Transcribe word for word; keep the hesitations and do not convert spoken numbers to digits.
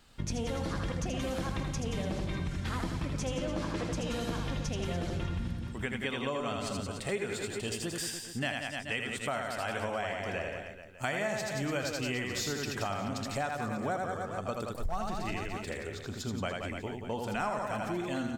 Potato, hot potato, hot potato. Hot potato, hot potato, hot potato. We're going to get a load on some potato statistics next. David Sparks, Idaho Ag Today. I asked U S D A research economist Catherine Weber about the quantity of potatoes consumed by people, both in our country and